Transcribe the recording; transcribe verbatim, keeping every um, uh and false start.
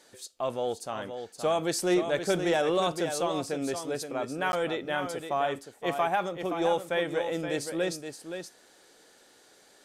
of all time. Of all time. So obviously so there obviously, could be a lot be of songs lot in this list, but I've narrowed it down to five. If I haven't put your favourite in this list,